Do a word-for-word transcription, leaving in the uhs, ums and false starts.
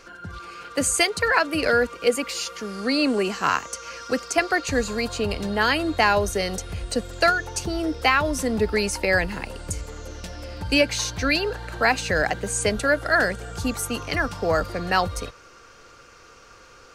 The center of the Earth is extremely hot, with temperatures reaching nine thousand to thirteen thousand degrees Fahrenheit. The extreme pressure at the center of Earth keeps the inner core from melting.